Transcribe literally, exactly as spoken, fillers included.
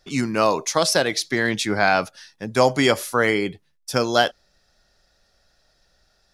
you know, trust that experience you have, and don't be afraid to let